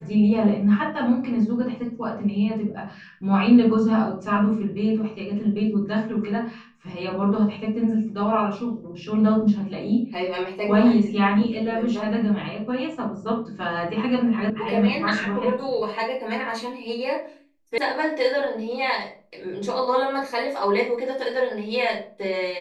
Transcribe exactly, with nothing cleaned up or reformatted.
دي ليها، لان حتى ممكن الزوجه تحتاج في وقت ان هي تبقى معين لجوزها او تساعده في البيت واحتياجات البيت والدخل وكده، فهي برضه هتحتاج تنزل تدور على شغل، والشغل دوت مش هتلاقيه هيبقى محتاج كويس مؤهل. يعني الا بالظبط. بشهاده جامعيه كويسه. بالظبط، فدي حاجه من الحاجات الحقيقه ما وكمان ينفعش عارفة الواحد. برضو حاجة كمان، عشان هي في المستقبل تقدر ان هي ان شاء الله لما تخلف اولاد وكده تقدر ان هي